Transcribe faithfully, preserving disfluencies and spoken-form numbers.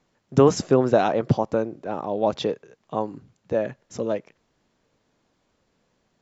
those films that are important uh I'll watch it um there so like